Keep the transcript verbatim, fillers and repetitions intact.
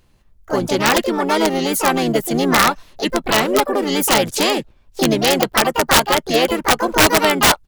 கொஞ்ச நாளைக்கு முன்னால ரிலீஸ் ஆன இந்த சினிமா இப்ப பிரைம்ல கூட ரிலீஸ் ஆயிடுச்சு. இனிமே இந்த படத்தை பார்க்க தியேட்டர் பக்கம் போக வேண்டாம்.